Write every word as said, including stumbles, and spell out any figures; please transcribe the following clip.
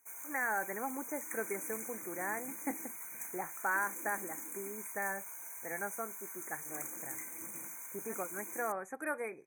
Nada, tenemos mucha expropiación cultural, las pastas, las pizzas, pero no son típicas nuestras. Típico nuestro, yo creo que